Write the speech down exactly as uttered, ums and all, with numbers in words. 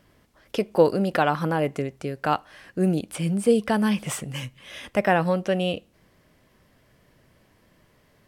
結構海から離れてるっていうか、海全然行かないですね。だから本当に